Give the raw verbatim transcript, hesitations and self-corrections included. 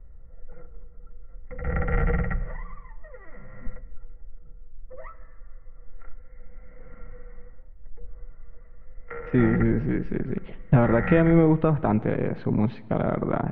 Sí, sí, sí, sí, sí. La verdad que a mí me gusta bastante su música, la verdad.